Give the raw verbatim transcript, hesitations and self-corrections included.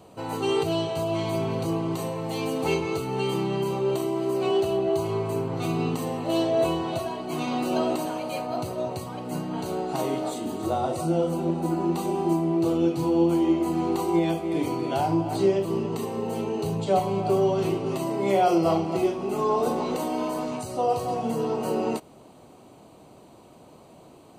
Hay chỉ là giấc mơ thôi, nghe tình đang chết trong tôi, nghe lòng tiếc nuối xót thương.